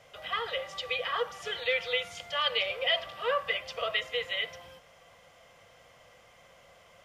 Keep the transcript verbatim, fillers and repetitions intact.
Palace to be absolutely stunning and perfect for this visit.